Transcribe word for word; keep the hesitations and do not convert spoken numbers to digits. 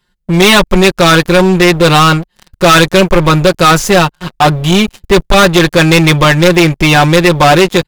में अपने कार्यक्रम दे दुरान कार्यक्रम प्रबंधक आसेआ अग्गी ते भाजड़ कन्नै निब्बड़ने दे इंतजामें दे बारे च